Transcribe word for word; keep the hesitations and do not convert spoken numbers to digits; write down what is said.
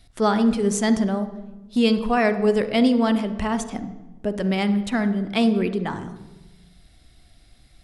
Flying to the sentinel, he inquired whether anyone had passed him, but the man returned an angry denial.